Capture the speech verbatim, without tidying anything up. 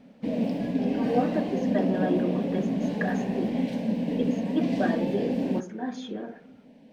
What is vanilla yogurt is disgusting. Its hit by the was last year.